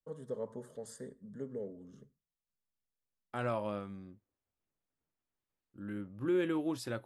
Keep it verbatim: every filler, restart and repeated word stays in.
Du drapeau français bleu, blanc, rouge. Alors, euh, le bleu et le rouge, c'est la